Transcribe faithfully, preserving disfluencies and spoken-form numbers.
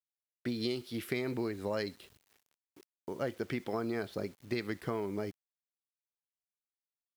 be Yankee fanboys like like the people on Yes, like David Cohn, like